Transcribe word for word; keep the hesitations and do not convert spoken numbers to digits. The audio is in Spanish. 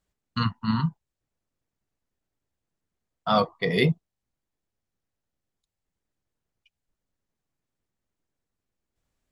Ujú. Ah, ok.